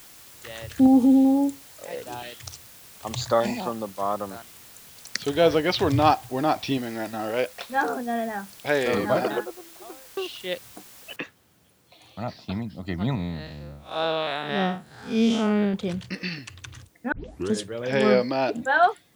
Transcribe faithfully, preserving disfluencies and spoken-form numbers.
Dead. I died. I'm starting from the bottom. So guys, I guess we're not we're not teaming right now, right? No, no, no, no. Hey. No, no, no. Oh, shit. We're not teaming. Okay, me. Uh, yeah, you're on a team. No. Really, really? Hey, uh, Matt. Bo?